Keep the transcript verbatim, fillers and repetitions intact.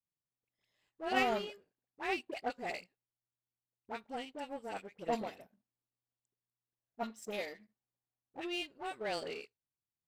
But um, I mean, I, okay. I'm playing devil's advocate. Oh my god. I'm scared. I mean, not really.